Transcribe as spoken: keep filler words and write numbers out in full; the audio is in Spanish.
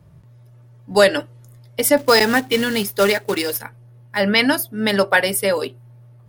Bueno, ese poema tiene una historia curiosa, al menos me lo parece hoy.